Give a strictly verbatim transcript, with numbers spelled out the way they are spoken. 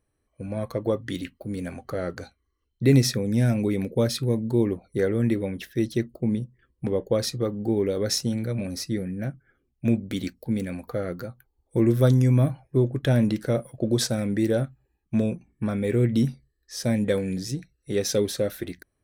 mu mwaka gwa bbiri kkumi na mukaaga. Dennis Onyango ye mukwasi wa ggoolo yalondebwa mu kifo eky'ekkumi mu bakwasi ba ggoolo abasinga mu nsi yonna mu bbiri kkumi na mukaaga oluvannyuma lw'okutandika okugusambira mu Mamelodi Sundowns eya South Africa.